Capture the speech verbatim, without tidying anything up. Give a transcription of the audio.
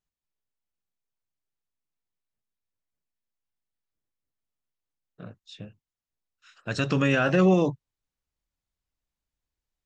अच्छा। अच्छा, तुम्हें याद है वो